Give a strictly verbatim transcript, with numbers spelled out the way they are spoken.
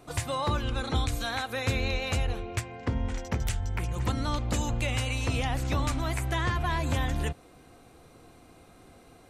volvernos a ver. Pero cuando tú querías yo no estaba y al revés.